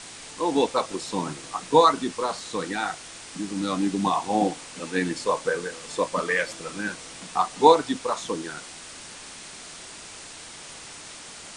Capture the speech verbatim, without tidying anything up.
Vamos voltar para o sonho. Acorde para sonhar, diz o meu amigo Marrom, também em sua palestra, né? Acorde para sonhar.